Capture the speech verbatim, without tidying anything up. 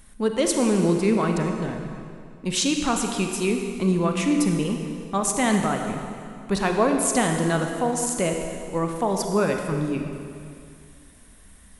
What this woman will do, I don't know. If she prosecutes you, and you are true to me, I'll stand by you. But I won't stand another false step or a false word from you.